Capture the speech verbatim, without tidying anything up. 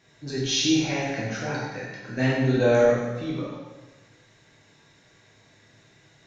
that she had contracted glandular fever.